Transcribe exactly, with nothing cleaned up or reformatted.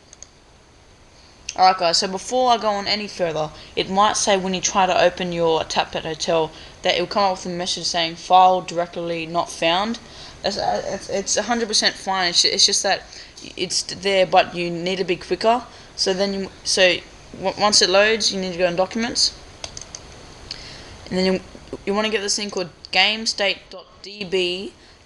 Alright guys, so before I go on any further, it might say when you try to open your Taptap Hotel that it will come up with a message saying file directly not found. It's it's, it's one hundred percent fine. It's, it's just that it's there, but you need to be quicker. So then you so once it loads, you need to go in Documents, and then you you want to get this thing called game state dot d b